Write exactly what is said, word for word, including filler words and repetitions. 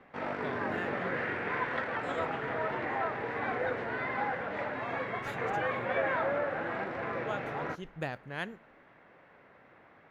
ว่าเขาคิดแบบนั้น